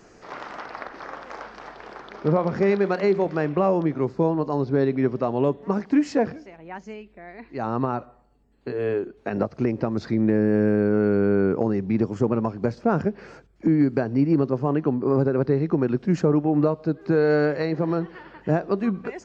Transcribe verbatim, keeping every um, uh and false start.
Mevrouw van Gemen, maar even op mijn blauwe microfoon, want anders weet ik niet of het allemaal loopt. Mag ik Truus zeggen? Jazeker. Ja, maar... Uh, en dat klinkt dan misschien uh, oneerbiedig of zo, maar dat mag ik best vragen. U bent niet iemand waarvan ik, om, wat tegen ik onmiddellijk Truus zou roepen, omdat het uh, een van mijn... Hè, want u,